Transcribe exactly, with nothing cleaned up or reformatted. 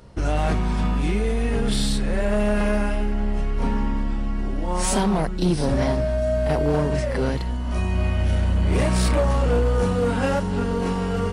Some are evil men, at war with good. It's gonna happen.